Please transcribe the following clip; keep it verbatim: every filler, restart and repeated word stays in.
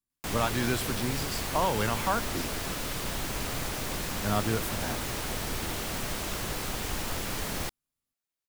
Would I do this for Jesus? Oh, in a heartbeat. And I'll do it for that.